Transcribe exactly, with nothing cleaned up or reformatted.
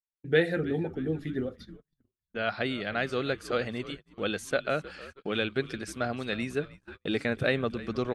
الباهر اللي هم كلهم فيه دلوقتي. ده حقيقي. انا عايز اقول لك، سواء هنيدي ولا السقا ولا البنت اللي اسمها موناليزا اللي كانت قايمه ضد بدور